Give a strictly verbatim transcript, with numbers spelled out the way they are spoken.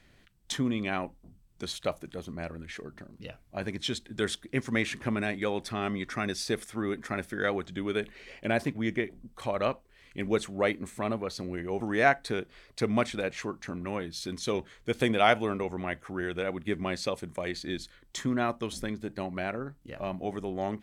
tuning out the stuff that doesn't matter in the short term. Yeah. I think it's just, there's information coming at you all the time. You're trying to sift through it and trying to figure out what to do with it. And I think we get caught up in what's right in front of us, and we overreact to to much of that short-term noise. And so the thing that I've learned over my career that I would give myself advice is tune out those things that don't matter yeah. um, over the long